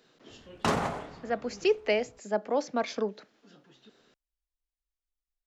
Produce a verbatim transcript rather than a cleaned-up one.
запусти тест запрос маршрут